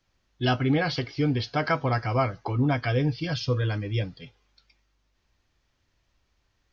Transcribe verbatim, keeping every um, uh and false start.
La primera sección destaca por acabar con una cadencia sobre la mediante.